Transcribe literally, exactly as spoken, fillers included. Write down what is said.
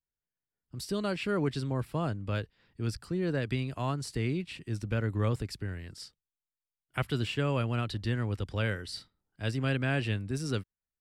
I'm still not sure which is more fun, but it was clear that being on stage is the better growth experience. After the show, I went out to dinner with the players. As you might imagine, this is a